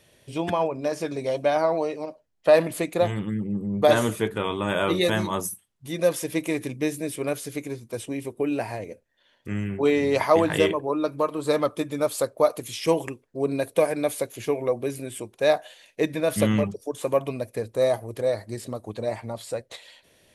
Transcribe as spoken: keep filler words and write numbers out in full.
زوما والناس اللي جايباها و- فاهم الفكره. امم فاهم بس الفكره والله قوي، هي فاهم دي قصدي. دي نفس فكره البيزنس ونفس فكره التسويق في كل حاجه. امم دي وحاول زي ما حقيقه. بقول لك برضو، زي ما بتدي نفسك وقت في الشغل وانك طاحن نفسك في شغل او بيزنس وبتاع، ادي نفسك امم برضو فرصة برضو انك ترتاح وتريح جسمك وتريح نفسك.